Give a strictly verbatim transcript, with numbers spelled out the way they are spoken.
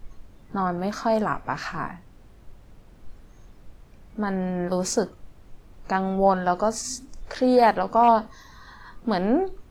นอนไม่ค่อยหลับอะค่ะมันรู้สึกกังวลแล้วก็เครียดแล้วก็เหมือน